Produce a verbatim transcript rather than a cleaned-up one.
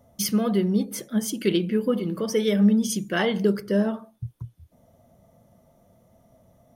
de Mitte ainsi que les bureaux d'une conseillère municipale, Dr.